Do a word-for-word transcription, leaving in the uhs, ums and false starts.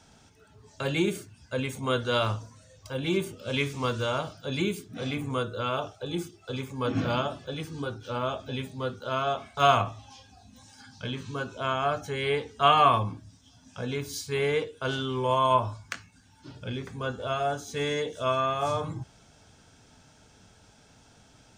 अलिफ अलिफ मद आ, अलिफ अलिफ मद आ, अलिफ अलिफ मद आ, अलिफ अलिफ मद आ, अलिफ मद आ, अलिफ मद आ, आ, अलिफ मद आ से आम, अलिफ से अल्लाह, अलिफ मद आ से आम,